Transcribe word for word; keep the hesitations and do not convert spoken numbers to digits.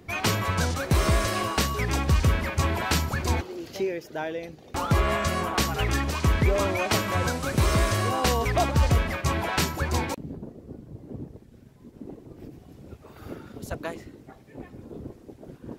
Cheers, darling. Yo, what's up, darling? Yo. What's up, guys?